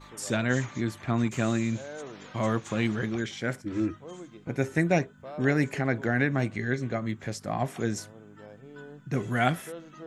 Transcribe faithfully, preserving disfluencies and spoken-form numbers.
center. He was penalty killing, power play, regular shift. Mm-hmm. But the thing that really kind of grinded my gears and got me pissed off was the ref